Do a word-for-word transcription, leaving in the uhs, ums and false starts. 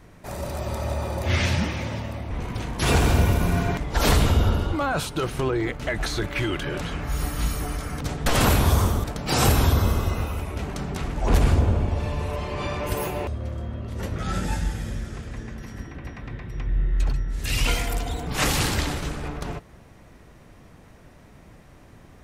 Masterfully executed.